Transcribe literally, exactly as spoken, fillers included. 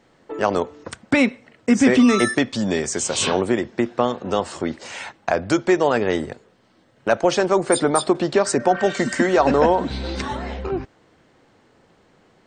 Yarno. P. Épépiner. Épépiner, c'est ça, c'est enlever les pépins d'un fruit. À deux P dans la grille. La prochaine fois que vous faites le marteau-piqueur, c'est Pampon Cucu, Yarno.